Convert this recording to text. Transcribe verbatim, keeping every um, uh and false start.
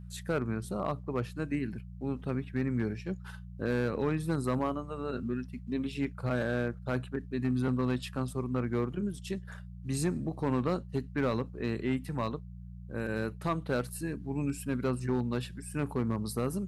çıkarmıyorsa aklı başında değildir. Bu tabii ki benim görüşüm. Ee, o yüzden zamanında da böyle teknolojiyi ka- takip etmediğimizden dolayı çıkan sorunları gördüğümüz için bizim bu konuda tedbir alıp e, eğitim alıp e, tam tersi bunun üstüne biraz yoğunlaşıp üstüne koymamız lazım